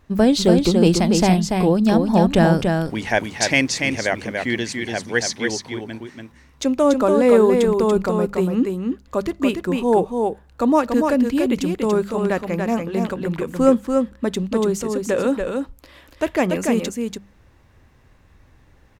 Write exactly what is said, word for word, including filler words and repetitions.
Với sự Với chuẩn bị sẵn sàng, sàng của nhóm hỗ trợ, chúng tôi có lều, chúng tôi có máy tính, có thiết bị cứu hộ, có mọi thứ cần thiết để chúng tôi không đặt gánh nặng lên cộng đồng địa phương mà chúng tôi sẽ giúp đỡ. Tất cả những gì